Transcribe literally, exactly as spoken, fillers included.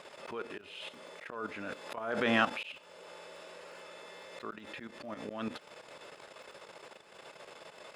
output is charging at five amps, thirty-two point one